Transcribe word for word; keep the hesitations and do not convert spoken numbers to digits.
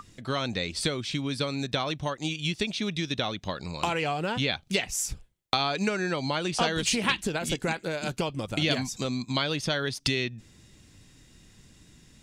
Grande. So she was on the Dolly Parton. You, you think she would do the Dolly Parton one? Ariana? Yeah. Yes. Uh, no, no, no. Miley Cyrus. Oh, she had to. That's a, grand, uh, a godmother. Yeah. Yes. M Miley Cyrus did